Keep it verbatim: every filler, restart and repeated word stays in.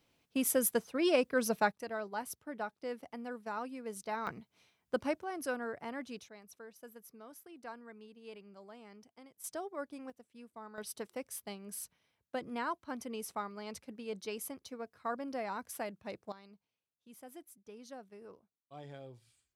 He says the three acres affected are less productive and their value is down. The pipeline's owner, Energy Transfer, says it's mostly done remediating the land, and it's still working with a few farmers to fix things. But now Puntini's farmland could be adjacent to a carbon dioxide pipeline. He says it's deja vu. I have